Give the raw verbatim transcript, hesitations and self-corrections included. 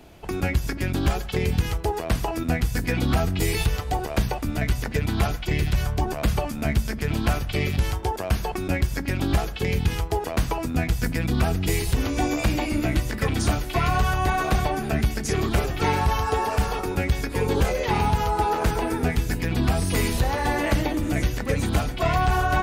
Likes to get lucky. Likes to get lucky. Likes to get lucky. Likes to get lucky. Likes to get lucky. Likes to get lucky. Likes to get lucky. Likes to get lucky. Likes to get lucky. Likes to get lucky. Likes to get lucky.